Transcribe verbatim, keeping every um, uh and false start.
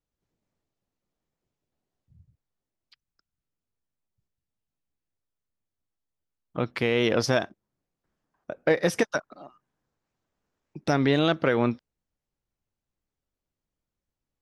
Ok, o sea, e- es que ta- también la pregunta,